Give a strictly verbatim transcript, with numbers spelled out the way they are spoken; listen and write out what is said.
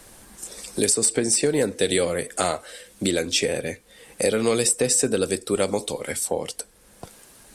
Le sospensioni anteriori a bilanciere erano le stesse della vettura a motore Ford.